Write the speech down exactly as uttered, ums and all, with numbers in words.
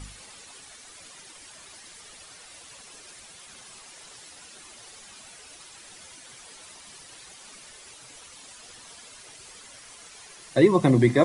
ايوه كانوا بيكافئوا